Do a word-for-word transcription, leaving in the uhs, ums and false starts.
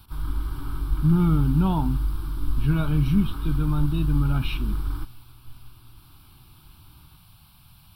Mais non, je leur ai juste demandé de me lâcher.